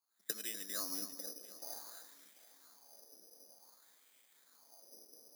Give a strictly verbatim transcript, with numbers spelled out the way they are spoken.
تمرين اليوم